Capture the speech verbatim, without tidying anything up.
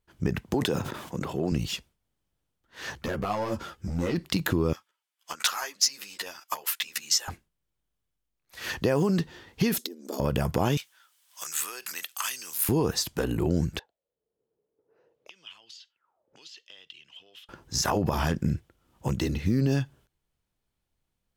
mit Butter und Honig. Der Bauer melkt die Kuh und treibt sie wieder auf die Wiese. Der Hund hilft dem Bauer dabei und wird mit einer Wurst belohnt. Im Haus muss er den Hof sauber halten und den Hühnern